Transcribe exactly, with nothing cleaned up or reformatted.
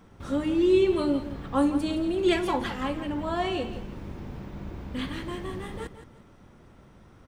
เฮ้ยมึงเอาจริงๆนี่เลี้ยงสองท้ายเลยนะเว้ยนะนะนะนะนะ